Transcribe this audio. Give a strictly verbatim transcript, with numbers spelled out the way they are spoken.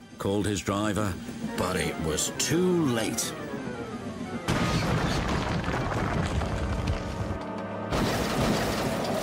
called his driver, but it was too late.